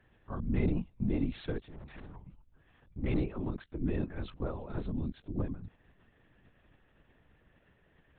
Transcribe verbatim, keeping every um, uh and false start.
are many, many such in town, many amongst the men as well as amongst the women.